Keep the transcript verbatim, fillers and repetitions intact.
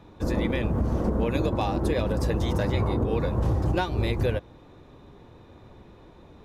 这里面我能够把最好的成绩展现给国人，让每个人。